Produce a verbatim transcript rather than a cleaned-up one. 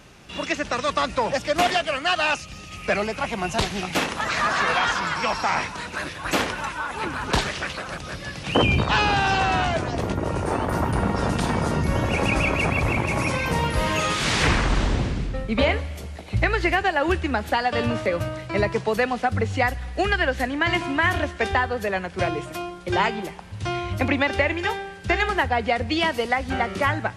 ¿Por qué se tardó tanto? ¡Es que no había granadas! Pero le traje manzanas, mira. ¡Serás idiota! ¡Ay! ¿Y bien? Hemos llegado a la última sala del museo, en la que podemos apreciar uno de los animales más respetados de la naturaleza, el águila. En primer término, tenemos la gallardía del águila calva,